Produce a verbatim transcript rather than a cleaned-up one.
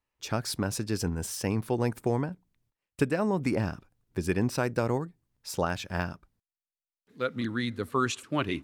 Chuck's messages in the same full-length format? To download the app, visit insight dot org slash app. Let me read the first twenty.